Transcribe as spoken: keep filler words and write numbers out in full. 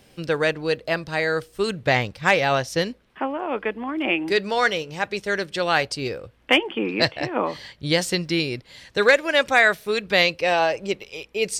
The Redwood Empire Food Bank. Hi, Allison. Hello, good morning. Good morning. Happy third of July to you. Thank you, you too. Yes, indeed. The Redwood Empire Food Bank, uh, it, it's